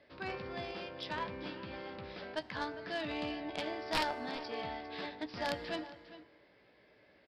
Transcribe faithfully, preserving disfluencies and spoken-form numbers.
Bravely trapped here, but conquering is out, my dear, and so from